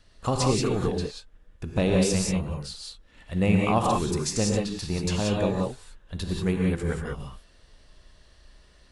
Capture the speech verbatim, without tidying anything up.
Cartier called it the Bay of Saint Lawrence, a name afterwards extended to the entire Gulf and to the great river of Loire.